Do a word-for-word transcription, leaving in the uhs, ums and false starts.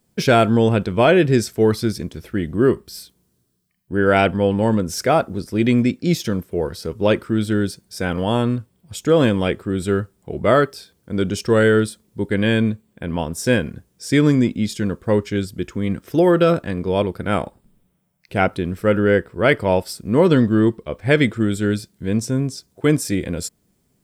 The British admiral had divided his forces into three groups. Rear Admiral Norman Scott was leading the eastern force of light cruisers San Juan, Australian light cruiser Hobart, and the destroyers Buchanan and Monson, sealing the eastern approaches between Florida and Guadalcanal. Captain Frederick Reichoff's northern group of heavy cruisers Vincennes, Quincy, and